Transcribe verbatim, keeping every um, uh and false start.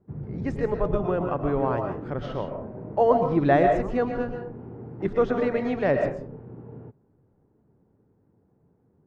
Если мы подумаем об Иоанне, хорошо, он является кем-то и в то же время не является.